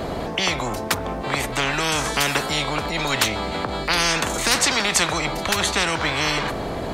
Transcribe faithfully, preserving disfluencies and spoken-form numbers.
Eagle with the love and the eagle emoji. And thirty minutes ago, he posted up again